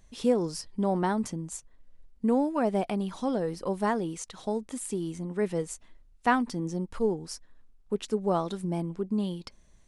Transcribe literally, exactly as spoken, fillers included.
hills nor mountains, nor were there any hollows or valleys to hold the seas and rivers, fountains and pools, which the world of men would need.